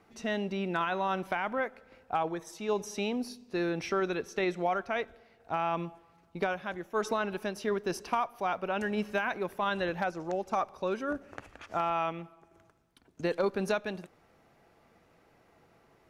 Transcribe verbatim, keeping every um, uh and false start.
ten D nylon fabric uh, with sealed seams to ensure that it stays watertight. Um, you got to have your first line of defense here with this top flap, but underneath that you'll find that it has a roll top closure um, that opens up into